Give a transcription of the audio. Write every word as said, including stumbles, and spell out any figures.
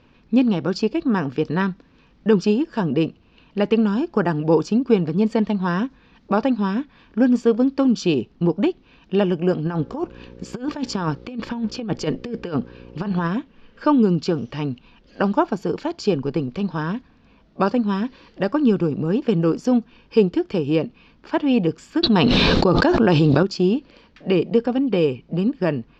Nhân ngày Báo chí Cách mạng Việt Nam, đồng chí khẳng định là tiếng nói của Đảng bộ, chính quyền và nhân dân Thanh Hóa, Báo Thanh Hóa luôn giữ vững tôn chỉ, mục đích là lực lượng nòng cốt, giữ vai trò tiên phong trên mặt trận tư tưởng, văn hóa, không ngừng trưởng thành, đóng góp vào sự phát triển của tỉnh Thanh Hóa. Báo Thanh Hóa đã có nhiều đổi mới về nội dung, hình thức thể hiện, phát huy được sức mạnh của các loại hình báo chí để đưa các vấn đề đến gần,